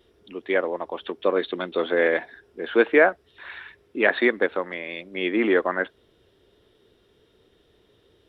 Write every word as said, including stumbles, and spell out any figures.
luthier, bueno, constructor de instrumentos de, de Suecia, y así empezó mi, mi idilio con esto.